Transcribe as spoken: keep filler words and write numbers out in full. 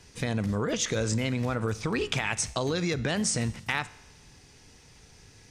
Fan of Marichka is naming one of her three cats Olivia Benson after